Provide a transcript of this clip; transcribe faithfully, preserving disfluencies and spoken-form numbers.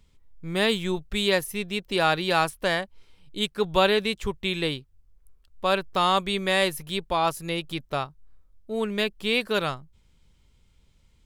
में यूपीऐस्ससी दी त्यारी आस्तै इक ब'रे दी छुट्टी लेई, पर तां बी में इसगी पास नेईं कीता। हून में केह् करां?